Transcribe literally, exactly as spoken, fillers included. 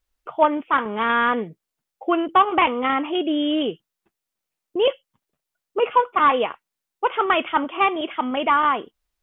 คนสั่งงานคุณต้องแบ่งงานให้ดีนี่ไม่เข้าใจอ่ะว่าทำไมทำแค่นี้ทำไม่ได้